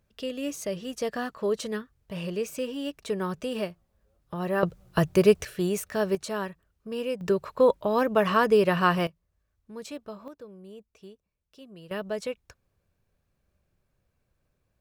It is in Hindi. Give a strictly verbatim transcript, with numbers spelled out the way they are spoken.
के लिए सही जगह खोजना पहले से ही एक चुनौती है और अब अतिरिक्त फीस का विचार मेरे दुख को और बढ़ा दे रहा है। मुझे बहुत उम्मीद थी कि मेरा बजट